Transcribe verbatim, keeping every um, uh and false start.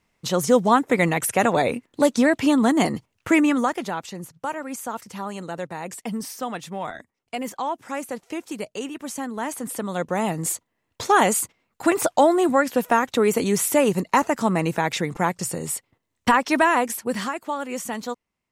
you'll want for your next getaway, like European linen, premium luggage options, buttery soft Italian leather bags, and so much more. And is all priced at fifty to eighty percent less than similar brands. Plus, Quince only works with factories that use safe and ethical manufacturing practices. Pack your bags with high-quality essentials.